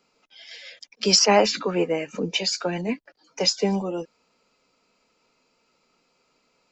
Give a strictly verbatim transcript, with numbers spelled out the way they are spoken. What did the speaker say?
Giza eskubide funtsezkoenek testuinguru